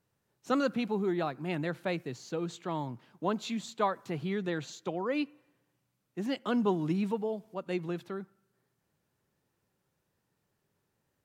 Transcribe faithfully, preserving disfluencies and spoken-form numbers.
Some of the people who are like, man, their faith is so strong. Once you start to hear their story, isn't it unbelievable what they've lived through?